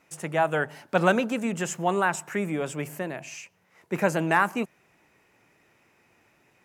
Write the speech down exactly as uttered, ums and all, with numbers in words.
together. But let me give you just one last preview as we finish. Because in Matthew